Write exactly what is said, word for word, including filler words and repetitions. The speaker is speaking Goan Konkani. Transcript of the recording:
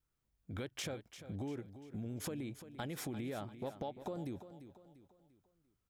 गच्छक, गुर, मूंगफली आनी फुलिया वा पॉपकॉर्न दिवप.